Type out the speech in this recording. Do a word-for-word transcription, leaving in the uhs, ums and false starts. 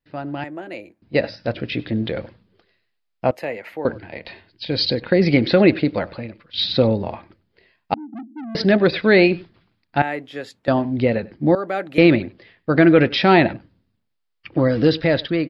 fund my money. Yes, that's what you can do. I'll tell you, Fortnite. It's just a crazy game. So many people are playing it for so long. Uh, number three, I just don't get it. More about gaming. We're going to go to China, where this past week,